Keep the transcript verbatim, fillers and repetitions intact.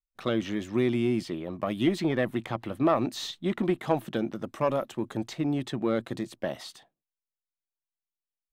Closure is really easy, and by using it every couple of months, you can be confident that the product will continue to work at its best.